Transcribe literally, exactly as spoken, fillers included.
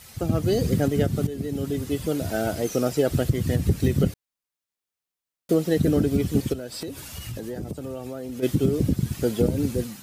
হবে এখান থেকে আপনাদের যে নোটিফিকেশন আইকন আছে আপনাকে এখানে ক্লিক করতে হবে। একটি নোটিফিকেশন চলে আসছে যে Hasanur Rahman invite to join